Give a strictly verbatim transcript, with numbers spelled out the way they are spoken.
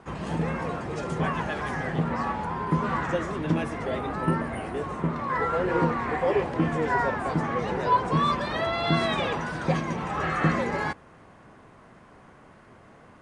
Doesn't it minimize the drag until we're behind it? If all those features is that fast.